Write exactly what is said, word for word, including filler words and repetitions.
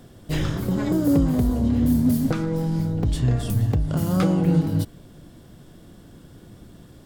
Takes me out of